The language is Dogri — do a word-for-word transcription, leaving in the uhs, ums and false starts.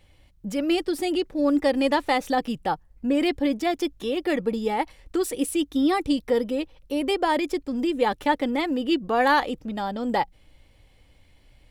जे में तुसें गी फोन करने दा फैसला कीता, मेरे फ्रिज्जै च केह् गड़बड़ी ऐ, तुस इस्सी कि'यां ठीक करगे, एह्दे बारे च तुं'दी व्याख्या कन्नै मिगी बड़ा इतमीनान होंदा ऐ।